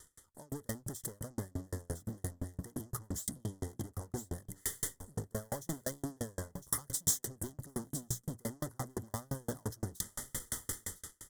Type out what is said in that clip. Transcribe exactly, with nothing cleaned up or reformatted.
Og hvordan beskatter man den indkomst i det pågældende land. Der er også en ren praktisk vinkel. I Danmark har vi et meget automatisk